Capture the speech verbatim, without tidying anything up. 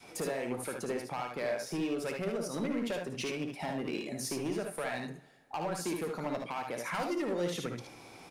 today for today's podcast. He was like, hey, listen, let me reach out to Jamie Kennedy and see. He's a friend. I want to see if he'll come on the podcast. How did your relationship with